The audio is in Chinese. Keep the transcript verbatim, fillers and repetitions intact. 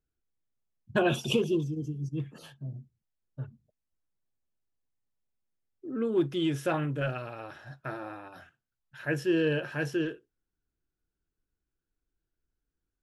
行行行行行，嗯嗯，陆地上的啊、还是还是